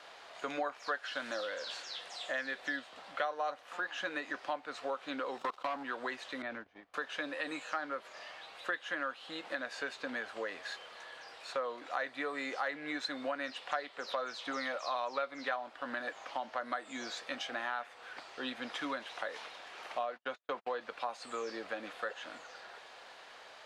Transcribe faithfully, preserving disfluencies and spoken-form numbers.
the more friction there is. And if you've got a lot of friction that your pump is working to overcome, you're wasting energy. Friction, any kind of friction or heat in a system is waste. So ideally, I'm using one inch pipe. If I was doing an eleven gallon per minute pump, I might use inch and a half or even two inch pipe, uh, just to avoid the possibility of any friction.